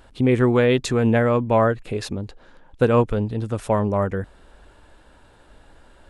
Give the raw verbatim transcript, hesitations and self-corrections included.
He made her way to a narrow barred casement that opened into the farm larder.